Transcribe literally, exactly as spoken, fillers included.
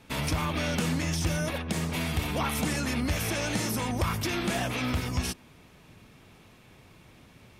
What's really missing is a rockin' revolution.